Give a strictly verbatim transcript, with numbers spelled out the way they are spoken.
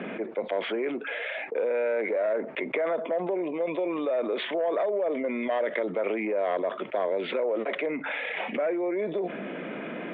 التفاصيل. كانت منذ منذ الأسبوع الأول من المعركة البرية على قطاع غزة، ولكن ما يريده